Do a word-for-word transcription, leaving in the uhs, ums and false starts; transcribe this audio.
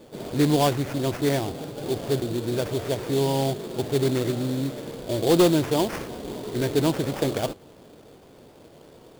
l'hémorragie financière auprès des, des associations, auprès des mairies. On redonne un sens et maintenant c'est tout un cap.